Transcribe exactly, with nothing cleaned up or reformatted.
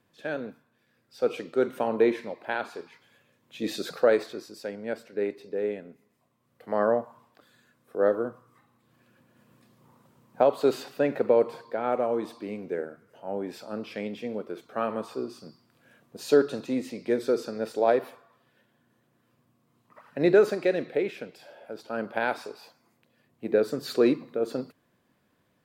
ten, such a good foundational passage. Jesus Christ is the same yesterday, today, and tomorrow, forever. Helps us think about God always being there, always unchanging with his promises and the certainties he gives us in this life. And he doesn't get impatient as time passes. He doesn't sleep, doesn't